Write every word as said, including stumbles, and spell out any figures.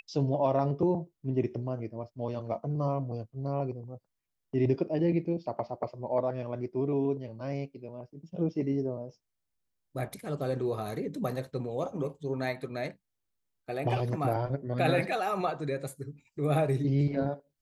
semua orang tuh menjadi teman gitu Mas. Mau yang nggak kenal, mau yang kenal gitu Mas. Jadi deket aja gitu, sapa-sapa sama orang yang lagi turun, yang naik gitu Mas. Itu seru sih di situ Mas. Berarti kalau kalian dua hari itu banyak ketemu orang dong, turun naik turun naik. Kalian kan Banyak lama. banget Kalian Mas. kan lama tuh di atas tuh dua hari. Iya,